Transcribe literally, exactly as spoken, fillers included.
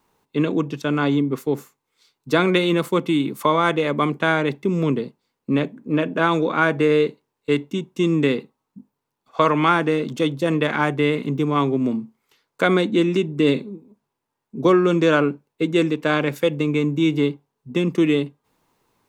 ina udditana yimɓe fof. Jangde ina foti fawade e ɓamtare timmude neɗɗangu aade e tittinde hormade jojjande aade e ndimangu mum kame ƴellidde gollodiral e ƴellitare fedde ngendije dentude